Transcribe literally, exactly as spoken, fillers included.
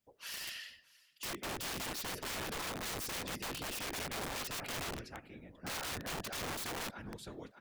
Attacking it, and also, and also what